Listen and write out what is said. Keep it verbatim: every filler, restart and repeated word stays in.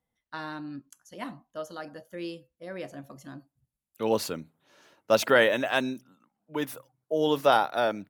Um, so yeah, those are like the three areas I'm focusing on. Awesome. That's great. And and with all of that, um,